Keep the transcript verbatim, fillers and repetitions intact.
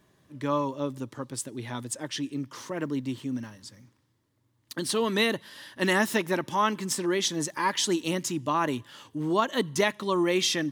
go of the purpose that we have. It's actually incredibly dehumanizing. And so amid an ethic that upon consideration is actually anti-body, what a declaration